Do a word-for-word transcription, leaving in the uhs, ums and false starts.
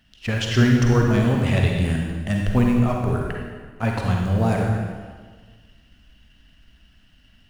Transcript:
Gesturing toward my own head again and pointing upward, I climbed the ladder.